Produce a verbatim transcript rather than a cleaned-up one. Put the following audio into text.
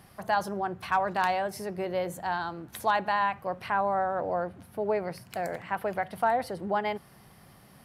four thousand one power diodes. These are good as um, flyback or power or full wave or, or half wave rectifiers. So there's one end